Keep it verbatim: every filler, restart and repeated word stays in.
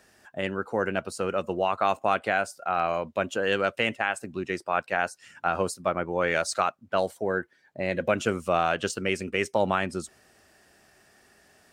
and record an episode of the Walk Off podcast, uh, a bunch of a fantastic Blue Jays podcast uh, hosted by my boy uh, Scott Belford, and a bunch of uh, just amazing baseball minds as well.